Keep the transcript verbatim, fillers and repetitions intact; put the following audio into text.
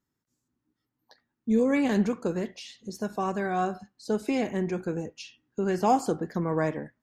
Yuri Andrukhovych is the father of Sofia Andrukhovych, who has also become a writer.